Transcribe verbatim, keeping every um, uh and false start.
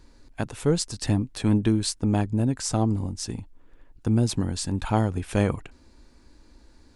At the first attempt to induce the magnetic somnolency, the mesmerist entirely failed.